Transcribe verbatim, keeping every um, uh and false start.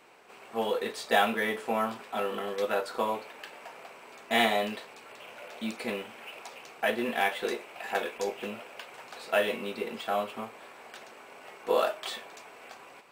well, it's downgrade form. I don't remember what that's called. And you can, I didn't actually have it open, because I didn't need it in challenge mode. But